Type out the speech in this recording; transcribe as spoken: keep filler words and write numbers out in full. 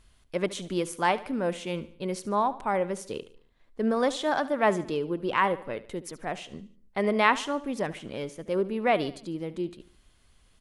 If it should be a slight commotion in a small part of a state, the militia of the residue would be adequate to its suppression, and the national presumption is that they would be ready to do their duty.